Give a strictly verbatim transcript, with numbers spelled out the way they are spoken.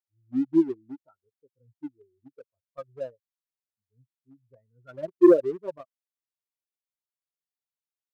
वेगळी कागदपत्रांची वेळोवेळी तपासपाक जाय. चूक जायना जाल्यार पुरो रे बाबा.